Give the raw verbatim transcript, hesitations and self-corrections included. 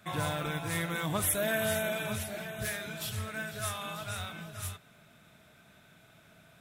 گردیم حسین